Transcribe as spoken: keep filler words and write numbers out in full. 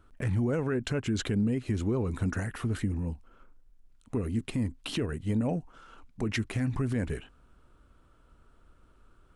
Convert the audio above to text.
and whoever it touches can make his will and contract for the funeral. Well, you can't cure it, you know, but you can prevent it.